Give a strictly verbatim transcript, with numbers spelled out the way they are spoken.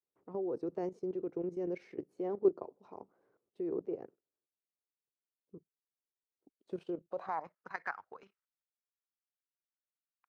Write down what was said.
然后我就担心这个中间的时间会搞不好，就有点，就是不太不太敢回。